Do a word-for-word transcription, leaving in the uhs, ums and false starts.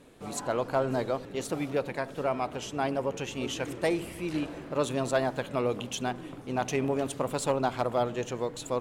lokalnego. Jest to biblioteka, która ma też najnowocześniejsze w tej chwili rozwiązania technologiczne. Inaczej mówiąc, profesor na Harvardzie czy w Oxfordzie